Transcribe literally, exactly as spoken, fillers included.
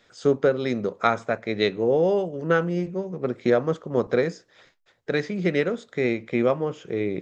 súper lindo. Hasta que llegó un amigo, porque íbamos como tres, tres ingenieros que, que íbamos eh,